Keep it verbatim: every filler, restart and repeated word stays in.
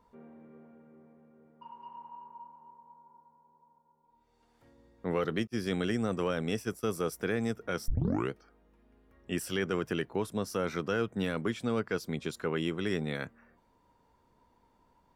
В орбите Земли на два месяца застрянет астероид. Исследователи космоса ожидают необычного космического явления.